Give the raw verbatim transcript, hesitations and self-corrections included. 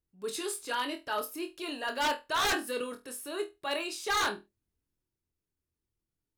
بہٕ چھُس چانہِ توثیق کہِ لگاتار ضروٗرتہٕ سۭتۍ پریشان۔